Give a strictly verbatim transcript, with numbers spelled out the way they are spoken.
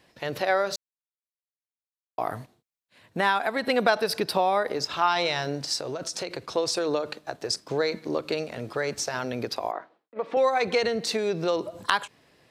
Panthera. Now, everything about this guitar is high-end, so let's take a closer look at this great-looking and great-sounding guitar. Before I get into the actual